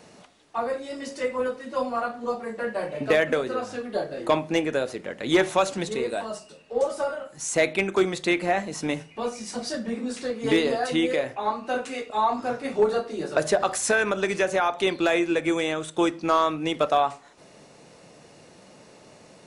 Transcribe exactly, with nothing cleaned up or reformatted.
अगर ये मिस्टेक हो जाती तो हमारा पूरा प्रिंटर डेड है, डेड हो जाए, कंपनी की तरफ से डेड है। ये फर्स्ट मिस्टेक है। और सर सेकंड कोई मिस्टेक है इसमें? बस सबसे बिग मिस्टेक ये है, ठीक है, आम करके आम करके हो जाती है सर। अच्छा, अक्सर मतलब कि जैसे आपके एम्प्लॉइज लगे हुए हैं उसको इतना नहीं पता